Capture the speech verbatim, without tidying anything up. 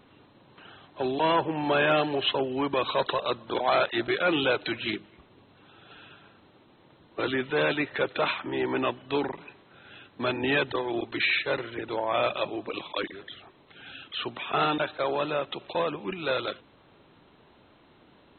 اللهم يا مصوب خطأ الدعاء بأن لا تجيب، ولذلك تحمي من الضر من يدعو بالشر دعاءه بالخير. سبحانك ولا تقال إلا لك.